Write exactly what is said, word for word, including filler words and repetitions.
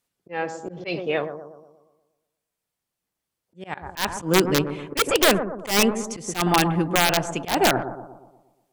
Yes, thank you. Yeah, absolutely. We have to give thanks to someone who brought us together.